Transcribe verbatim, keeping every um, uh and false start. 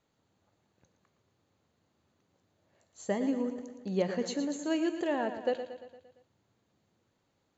салют я хочу на свою трактор